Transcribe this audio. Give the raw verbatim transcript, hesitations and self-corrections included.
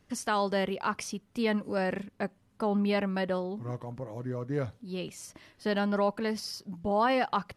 gestelde reaksie teenoor 'n kalmeermiddel. Raak amper A D H D. Yes. So dan raak hulle baie aktief